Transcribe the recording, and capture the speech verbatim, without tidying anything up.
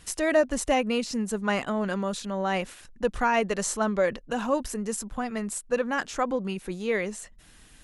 stirred up the stagnations of my own emotional life, the pride that has slumbered, the hopes and disappointments that have not troubled me for years.